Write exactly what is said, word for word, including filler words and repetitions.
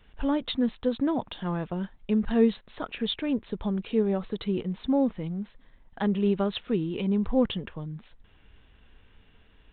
Politeness does not, however, impose such restraints upon curiosity in small things, and leave us free in important ones.